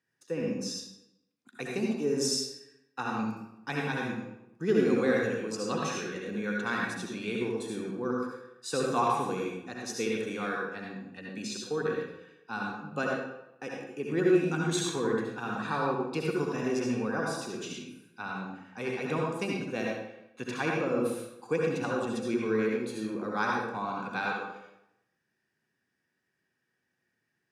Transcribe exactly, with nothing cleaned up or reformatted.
things, I think is, um, I, I'm really aware that it was a luxury at the New York Times to be able to work so thoughtfully at the state of the art and, and be supported. Um, but I, it really underscored um, how difficult that is anywhere else to achieve. Um, I, I don't think that the type of quick intelligence we were able to arrive upon about